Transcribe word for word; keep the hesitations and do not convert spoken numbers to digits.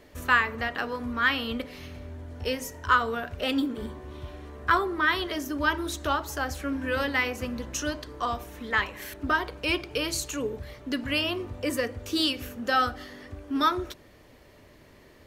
fact that our mind is our enemy. Our mind is the one who stops us from realizing the truth of life. But it is true. The brain is a thief. The monkey